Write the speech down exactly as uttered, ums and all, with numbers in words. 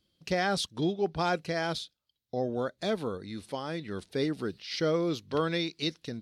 Podcasts, Google Podcasts, or wherever you find your favorite shows. Bernie, it can